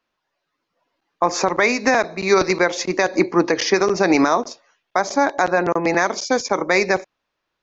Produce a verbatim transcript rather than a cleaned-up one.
El Servei de Biodiversitat i Protecció dels Animals passa a denominar-se Servei de Fauna.